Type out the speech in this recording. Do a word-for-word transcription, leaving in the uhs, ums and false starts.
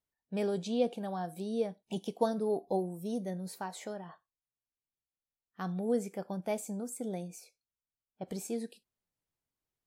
Melodia que não havia e que, quando ouvida, nos faz chorar. A música acontece no silêncio. É preciso que